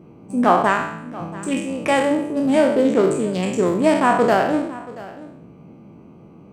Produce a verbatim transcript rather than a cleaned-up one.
请搞砸。据悉，该公司没有遵守去年九月发布的